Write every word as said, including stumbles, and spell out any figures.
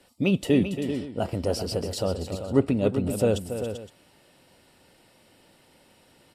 Me too, Me too. Lakendasa said excitedly, ripping open the first. first.